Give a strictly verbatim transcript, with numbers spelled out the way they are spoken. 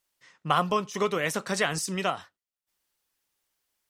만 번 죽어도 애석하지 않습니다.